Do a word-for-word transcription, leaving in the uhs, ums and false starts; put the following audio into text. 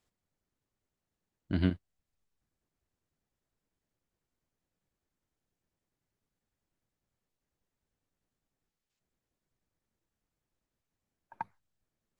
مهم.